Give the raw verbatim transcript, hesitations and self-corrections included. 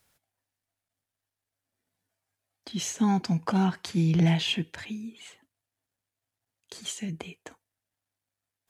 Tu sens ton corps qui lâche prise, qui se détend.